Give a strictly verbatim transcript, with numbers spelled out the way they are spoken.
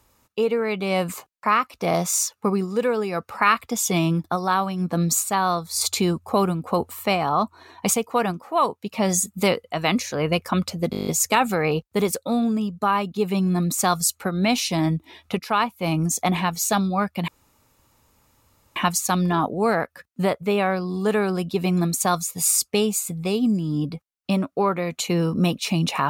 iterative practice where we literally are practicing allowing themselves to quote unquote fail. I say quote unquote because eventually they come to the discovery that it's only by giving themselves permission to try things and have some work and have some not work, that they are literally giving themselves the space they need in order to make change happen.